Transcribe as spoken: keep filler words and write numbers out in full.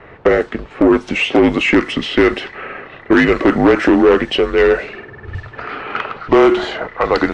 back and forth to slow the ship's ascent, or even put retro rockets in there. But I'm not going to